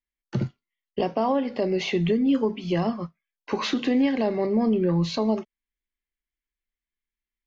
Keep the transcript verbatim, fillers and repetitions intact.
La parole est à Monsieur Denys Robiliard, pour soutenir l'amendement numéro cent vingt-quatre.